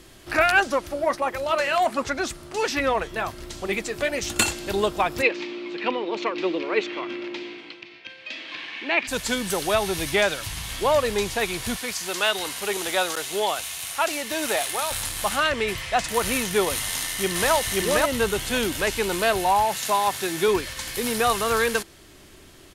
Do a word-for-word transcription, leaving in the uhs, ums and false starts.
kinds of force, like a lot of elephants are just pushing on it. Now, when he gets it finished, it'll look like this. So come on, let's start building a race car. Next, the tubes are welded together. Welding means taking two pieces of metal and putting them together as one. How do you do that? Well, behind me, that's what he's doing. You melt you one end of the tube, making the metal all soft and gooey. Then you melt another end of